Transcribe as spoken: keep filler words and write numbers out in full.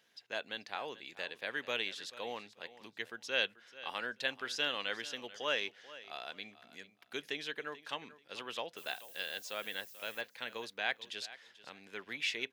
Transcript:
that mentality that if everybody is just going, like Luke Gifford said, one hundred ten percent on every single play, uh, I mean, you know, good things are going to come as a result of that. And so, I mean, I th- that kind of goes back to just um, the reshape